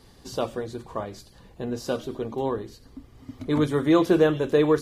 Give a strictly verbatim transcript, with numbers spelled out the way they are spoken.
the sufferings of Christ and the subsequent glories. It was revealed to them that they were